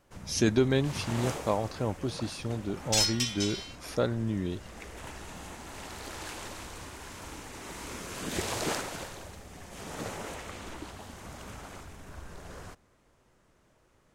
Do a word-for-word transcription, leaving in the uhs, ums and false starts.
Ces domaines finirent par entrer en possession de Henri de Falnuée.